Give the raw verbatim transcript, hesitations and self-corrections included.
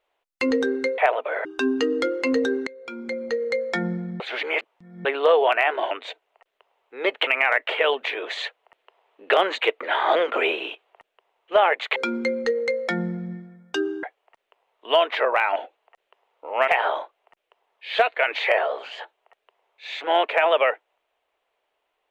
Caliber. They low on ammons. Mid getting out of kill juice. Guns getting hungry. Large. Launch around. Rifle. Shotgun shells. Small caliber.